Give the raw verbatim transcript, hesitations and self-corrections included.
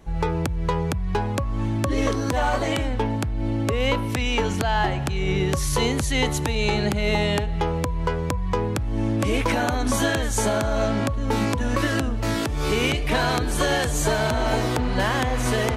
Little darling, it feels like years since it's been here. Here comes the sun, doo -doo -doo. Here comes the sun, I say.